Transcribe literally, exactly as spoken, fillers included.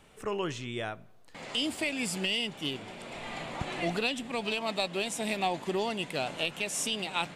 Nefrologia. Infelizmente, o grande problema da doença renal crônica é que, assim, a